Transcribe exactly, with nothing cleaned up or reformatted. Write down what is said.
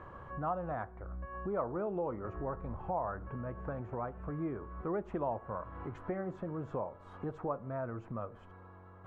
not an actor. We are real lawyers working hard to make things right for you. The Ritchie Law Firm, experience and results. It's what matters most.